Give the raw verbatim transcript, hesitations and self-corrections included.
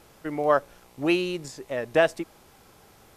more weeds, uh, dusty